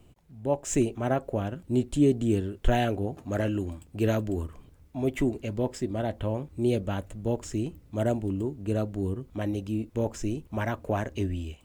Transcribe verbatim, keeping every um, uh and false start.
Boksi marakwar nitie dier triangle maralum gi rabuor. Mochung' e boksi maratong' nie bath boksi marambulu gi rabuor manigi boksi marakwar e wiye.